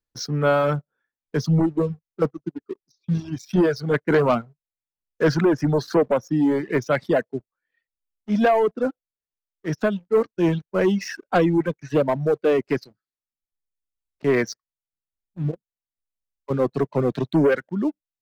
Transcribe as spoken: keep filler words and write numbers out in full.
Es una es un muy buen plato típico. Sí, sí, es una crema. Eso le decimos sopa, sí, e es ajiaco. Y la otra es al norte del país, hay una que se llama mote de queso, que es mo con otro con otro tubérculo.